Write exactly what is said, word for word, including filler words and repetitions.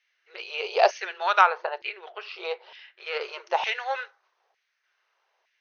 يقسم المواد على سنتين ويخش يمتحنهم